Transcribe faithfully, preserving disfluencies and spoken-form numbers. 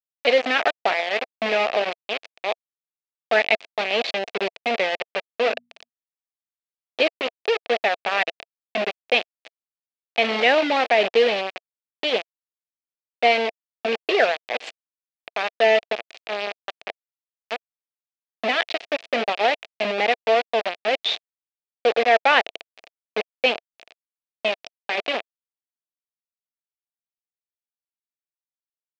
It is not required, nor omitted, for an explanation to be tendered with words. If we think with our body, and we think, and no more by doing than seeing, then we theorize, process, and not just with symbolic and metaphorical language, but with our body, with things, and by doing.